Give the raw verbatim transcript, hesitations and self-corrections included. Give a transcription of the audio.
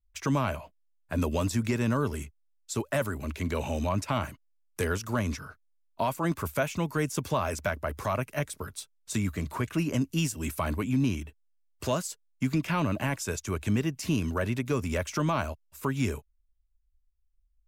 extra mile, and the ones who get in early so everyone can go home on time. There's Grainger, offering professional-grade supplies backed by product experts so you can quickly and easily find what you need. Plus, you can count on access to a committed team ready to go the extra mile for you.